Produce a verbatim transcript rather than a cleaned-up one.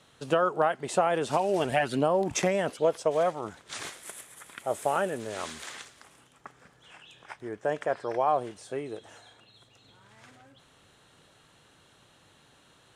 dirt right beside his hole and has no chance whatsoever of finding them. You would think after a while he'd see that